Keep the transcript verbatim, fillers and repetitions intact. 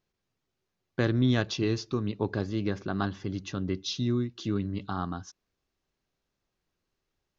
Per mia ĉeesto mi okazigas la malfeliĉon de ĉiuj, kiujn mi amas.